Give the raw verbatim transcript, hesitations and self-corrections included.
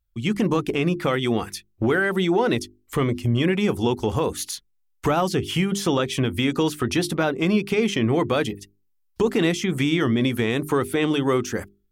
You can book any car you want, wherever you want it, from a community of local hosts. Browse a huge selection of vehicles for just about any occasion or budget. Book an S U V or minivan for a family road trip,